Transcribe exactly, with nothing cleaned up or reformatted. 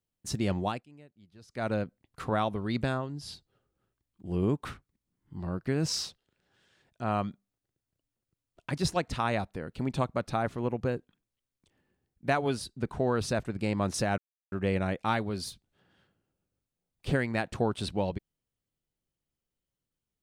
City, I'm liking it. You just got to corral the rebounds. Luke, Marcus. Um, I just like Ty out there. Can we talk about Ty for a little bit? That was the chorus after the game on Saturday, and I, I was carrying that torch as well.